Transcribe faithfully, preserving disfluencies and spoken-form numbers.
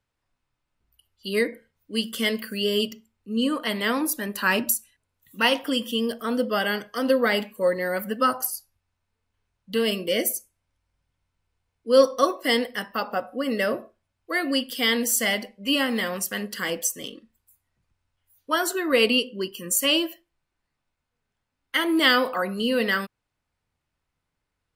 Here, we can create new announcement types by clicking on the button on the right corner of the box. Doing this will open a pop-up window where we can set the announcement type's name. Once we're ready, we can save. And now our new announcement